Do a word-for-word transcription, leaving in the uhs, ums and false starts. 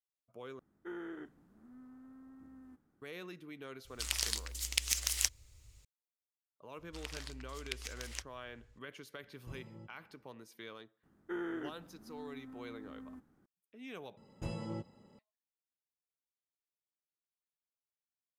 boiling. Rarely do we notice when it's simmering. A lot of people will tend to notice and then try and retrospectively act upon this feeling once it's already boiling over. And you know what?